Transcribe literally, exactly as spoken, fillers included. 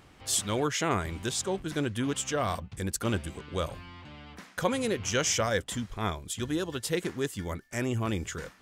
Snow or shine, this scope is going to do its job, and it's going to do it well. Coming in at just shy of two pounds, you'll be able to take it with you on any hunting trip.